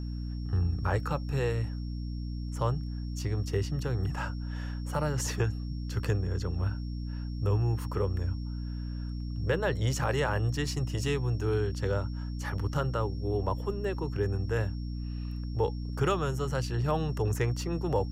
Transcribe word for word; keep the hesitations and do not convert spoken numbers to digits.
음, 마이크 앞에 선 지금 제 심정입니다. 사라졌으면 좋겠네요. 정말 너무 부끄럽네요. 맨날 이 자리에 앉으신 디제이분들 제가 잘 못한다고 막 혼내고 그랬는데 뭐 그러면서 사실 형, 동생, 친구 먹고